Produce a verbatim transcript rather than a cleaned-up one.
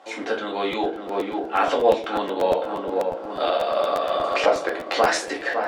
Тэр нөгөө юу нөгөө юу алга болдгоо нөгөө нөгөө пластик пластик